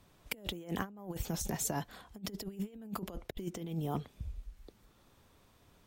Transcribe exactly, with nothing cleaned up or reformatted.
gyrru yn aml wythnos nesa, ond dydw i ddim yn gwybod pryd yn union.